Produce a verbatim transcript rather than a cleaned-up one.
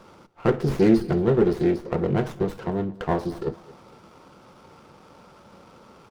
Heart disease and liver disease are the next most common causes of